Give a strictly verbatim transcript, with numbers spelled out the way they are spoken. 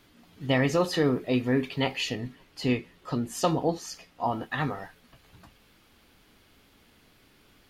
There is also a road connection to Komsomolsk on Amur.